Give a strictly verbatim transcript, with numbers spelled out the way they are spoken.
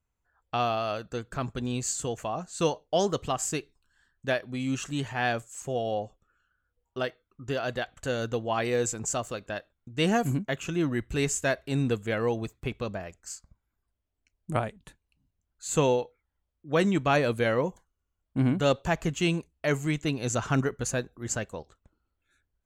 uh the companies so far. So all the plastic that we usually have for like the adapter, the wires and stuff like that, they have mm-hmm. actually replaced that in the Vero with paper bags. Right. So when you buy a Vero, mm-hmm. the packaging, everything is one hundred percent recycled.